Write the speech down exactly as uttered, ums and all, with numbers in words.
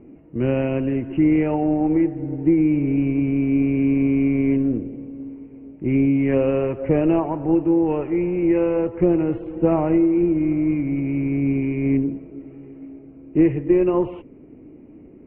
مالك يوم الدين إياك نعبد وإياك نستعين اهدنا